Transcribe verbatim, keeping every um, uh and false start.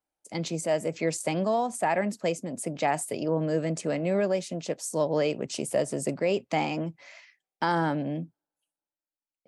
And she says, if you're single, Saturn's placement suggests that you will move into a new relationship slowly, which she says is a great thing. Um,